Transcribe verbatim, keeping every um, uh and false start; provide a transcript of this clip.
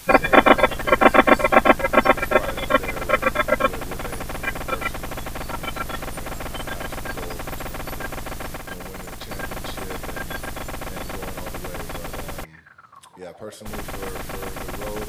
Personally, for, for the road